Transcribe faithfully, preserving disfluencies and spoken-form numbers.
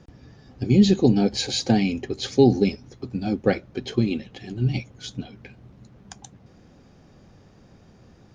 The musical note sustained to its full length with no break between it and the next note.